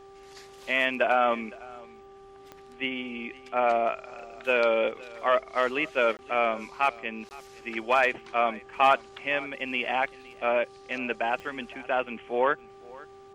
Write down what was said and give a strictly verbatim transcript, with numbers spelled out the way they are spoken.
and um, the uh, the Ar- Arletha um, Hopkins, the wife, um, caught him in the act uh, in the bathroom in two thousand four.